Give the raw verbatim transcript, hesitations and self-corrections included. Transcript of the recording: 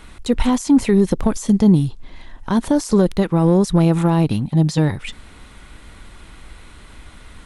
After passing through the Port Saint-Denis, Athos looked at Raoul's way of riding and observed,